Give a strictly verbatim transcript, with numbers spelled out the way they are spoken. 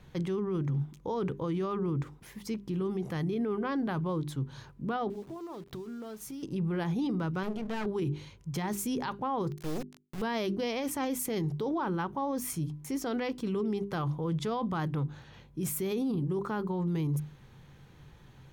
Ẹjọ́ road Old Ọ̀yọ́ road fifty kilometre nínú roundabout gba òpópónà tó lọ sí Ibrahim Babangida Way já sí apá ọ̀tún gba ẹgbẹ́ S I S N tó wà lápá òsì six hundred kilometre Ọjọ́ Ìbàdàn Ìsẹ́yìn local government.